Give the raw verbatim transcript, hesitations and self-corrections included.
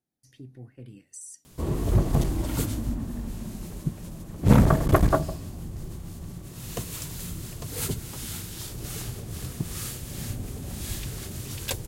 people hideous.